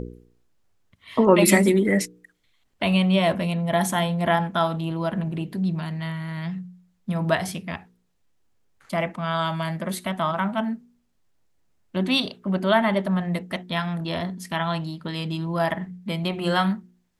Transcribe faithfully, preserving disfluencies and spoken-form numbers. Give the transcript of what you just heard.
Oh, bisa Pengen sih, bisa sih. pengen ya, pengen ngerasain ngerantau di luar negeri itu gimana. Nyoba sih Kak, cari pengalaman. Terus kata orang kan, tapi kebetulan ada teman deket yang dia sekarang lagi kuliah di luar dan dia bilang